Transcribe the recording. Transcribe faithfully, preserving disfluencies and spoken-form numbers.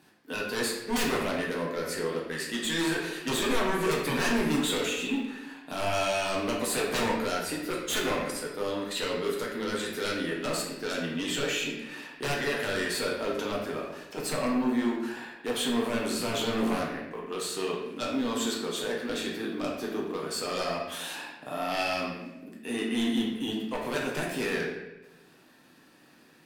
To jest niegowanie demokracji europejskiej. Czyli jeżeli ja mówię o tyranii większości na podstawie demokracji, to czego on chce? To on chciałby w takim razie tyranii jednostki, tyranii mniejszości. Jak, jaka jest alternatywa? To, co on mówił, ja przyjmowałem z zażenowaniem po prostu, no, mimo wszystko, że jak nosi ty, ma tytuł profesora um, i, i, i opowiada takie